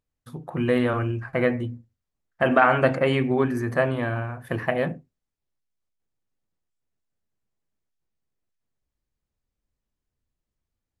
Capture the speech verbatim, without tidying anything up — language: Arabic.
في الكلية والحاجات دي، هل بقى عندك أي جولز تانية في الحياة؟